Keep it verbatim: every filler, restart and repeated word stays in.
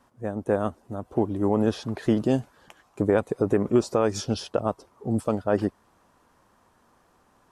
Während der Napoleonischen Kriege gewährte er dem österreichischen Staat umfangreiche